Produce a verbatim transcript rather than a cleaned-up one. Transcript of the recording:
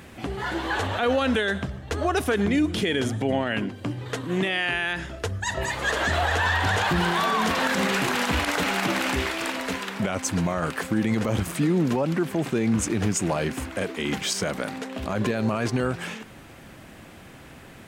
I wonder, what if a new kid is born? Nah. That's Mark reading about a few wonderful things in his life at age seven. I'm Dan Meisner.